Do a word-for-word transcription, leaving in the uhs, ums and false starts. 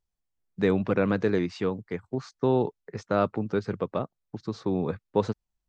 de un programa de televisión que justo estaba a punto de ser papá, justo su esposa